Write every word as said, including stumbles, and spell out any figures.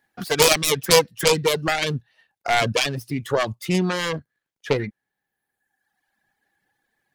So they had made a trade at the trade deadline. Uh, Dynasty twelve teamer traded